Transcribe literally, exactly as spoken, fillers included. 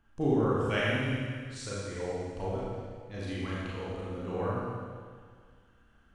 "Poor thing!" said the old poet, as he went to open the door.